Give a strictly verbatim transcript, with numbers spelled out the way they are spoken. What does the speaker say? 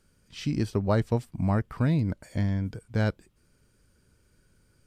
she is the wife of Mark Crane, and that